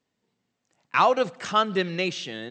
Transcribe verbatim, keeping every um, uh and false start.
Out of condemnation,